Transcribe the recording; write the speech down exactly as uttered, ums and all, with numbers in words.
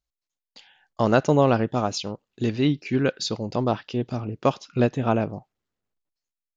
En attendant la réparation, les véhicules seront embarqués par les portes latérales avant.